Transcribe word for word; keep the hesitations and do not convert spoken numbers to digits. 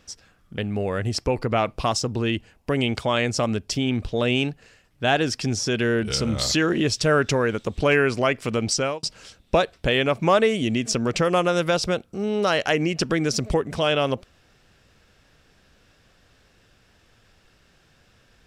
and more. And he spoke about possibly bringing clients on the team plane. That is considered yeah. some serious territory that the players like for themselves. But pay enough money, you need some return on an investment. Mm, I, I need to bring this important client on the